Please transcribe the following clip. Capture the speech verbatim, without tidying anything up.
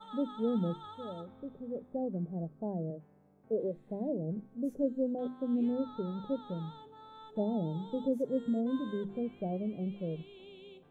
This room was chill because it seldom had a fire. It was silent because remote from the nursery and kitchen. Solemn because it was known to be so seldom entered.